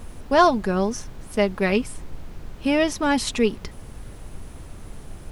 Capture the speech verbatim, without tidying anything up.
"Well, girls," said Grace, "here is my street.